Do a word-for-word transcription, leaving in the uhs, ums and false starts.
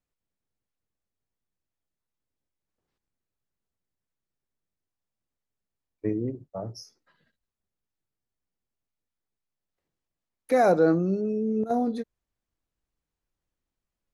E faz. Cara, não de